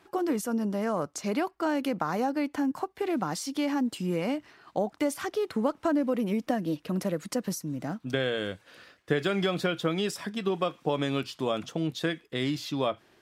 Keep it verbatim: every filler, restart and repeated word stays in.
사건도 있었는데요. 재력가에게 마약을 탄 커피를 마시게 한 뒤에 억대 사기 도박판을 벌인 일당이 경찰에 붙잡혔습니다. 네, 대전경찰청이 사기 도박 범행을 주도한 총책 A씨와